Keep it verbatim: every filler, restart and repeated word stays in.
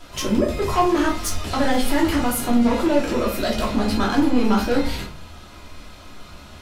schon mitbekommen habt, aber da ich Fancovers von Vocaloid oder vielleicht auch manchmal Anime mache,